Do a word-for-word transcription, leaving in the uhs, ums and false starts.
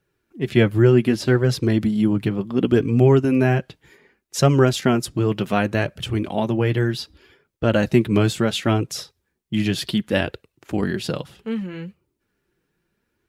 If you have really good service, maybe you will give a little bit more than that. Some restaurants will divide that between all the waiters, but I think most restaurants, you just keep that for yourself. Mm-hmm.